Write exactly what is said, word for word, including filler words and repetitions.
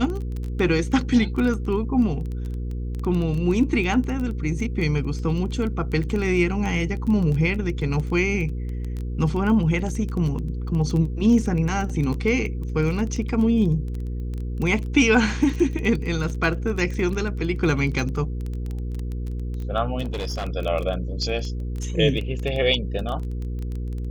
pero esta película estuvo como, como muy intrigante desde el principio y me gustó mucho el papel que le dieron a ella como mujer, de que no fue, no fue una mujer así como, como sumisa ni nada, sino que fue una chica muy, muy activa en, en las partes de acción de la película. Me encantó. Suena muy interesante, la verdad. Entonces, sí. eh, dijiste G veinte, ¿no?